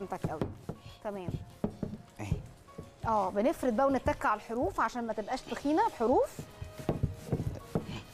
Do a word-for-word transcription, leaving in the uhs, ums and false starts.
قوي. تمام اهي. اه بنفرد بقى ونتك على الحروف عشان ما تبقاش تخينه الحروف.